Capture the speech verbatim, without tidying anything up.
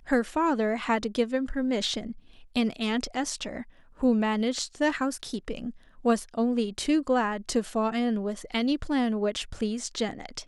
Her father had given permission, and Aunt Esther, who managed the housekeeping, was only too glad to fall in with any plan which pleased Janet.